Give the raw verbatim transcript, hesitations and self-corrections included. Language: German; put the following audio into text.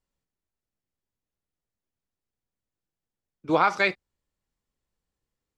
Du hast recht.